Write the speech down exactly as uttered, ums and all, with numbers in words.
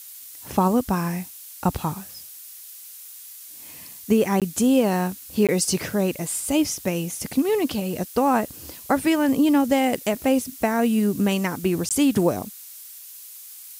followed by a pause. The idea here is to create a safe space to communicate a thought or feeling, you know, that at face value may not be received well.